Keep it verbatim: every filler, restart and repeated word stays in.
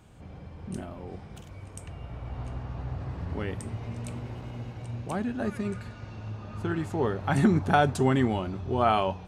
No. Wait. Why did I think thirty-four? I am pad twenty-one. Wow.